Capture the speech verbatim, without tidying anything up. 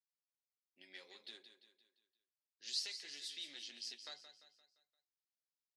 Numéro deux. Je sais que je suis, mais je ne sais pas